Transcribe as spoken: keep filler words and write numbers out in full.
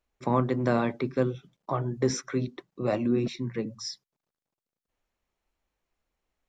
found in the article on discrete valuation rings.